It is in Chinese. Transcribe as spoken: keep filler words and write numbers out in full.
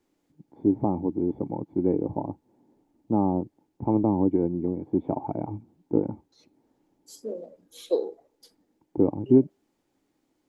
吃饭或者是什么之类的话，那他们当然会觉得你永远是小孩啊，对啊，是没错，对啊，因为